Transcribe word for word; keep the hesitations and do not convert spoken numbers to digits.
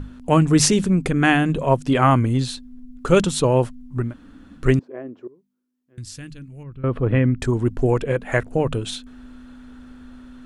On receiving command of the armies, Kutuzov remembered Prince Andrew and sent an order for him to report at headquarters.